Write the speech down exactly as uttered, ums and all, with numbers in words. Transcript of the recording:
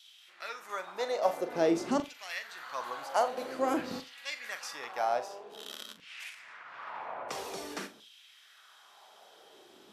Over a minute off the pace, hampered by engine problems, and we crashed. Maybe next year, guys.